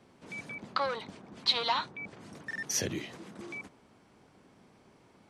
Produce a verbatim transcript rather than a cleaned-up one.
Cole, tu es là? Salut.